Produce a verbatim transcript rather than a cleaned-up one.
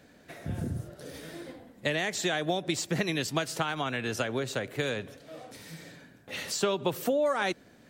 And actually, I won't be spending as much time on it as I wish I could. So before I